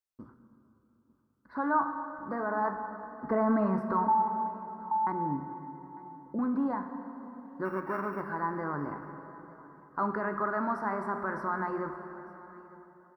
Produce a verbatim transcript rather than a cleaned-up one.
Solo, de verdad, créeme esto, un día los recuerdos dejarán de doler. Aunque recordemos a esa persona y de